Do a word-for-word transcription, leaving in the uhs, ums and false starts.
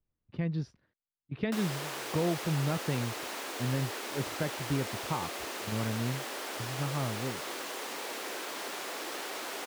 You can't just you can't just go from nothing and then expect to be at the top. You know what I mean? This is not how it works.